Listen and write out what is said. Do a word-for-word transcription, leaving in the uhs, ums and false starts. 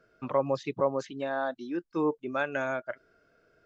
promosi-promosinya di YouTube, di mana, karena